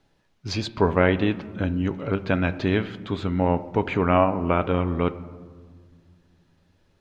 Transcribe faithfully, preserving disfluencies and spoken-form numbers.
This provided a new alternative to the more popular ladder load.